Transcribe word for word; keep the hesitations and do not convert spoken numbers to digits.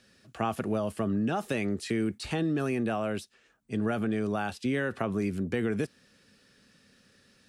profit well from nothing to ten million dollars in revenue last year, probably even bigger this